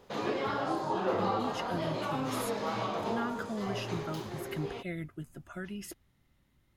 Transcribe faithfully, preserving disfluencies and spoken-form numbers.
In each other case, the non-coalition vote is compared with the party's